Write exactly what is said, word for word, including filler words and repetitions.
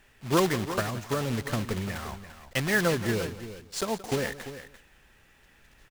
Brogan crowd's running the company now, and they're no good. So quick.